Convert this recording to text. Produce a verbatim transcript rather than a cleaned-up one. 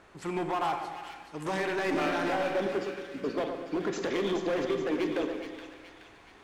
في المباراة الظهير الايمن. بالظبط ممكن تستغله كويس جدا جدا